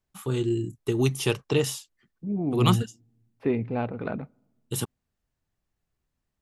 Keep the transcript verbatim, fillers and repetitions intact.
fue el The Witcher tres. ¿Lo Uh, conoces? sí, claro, claro. Ese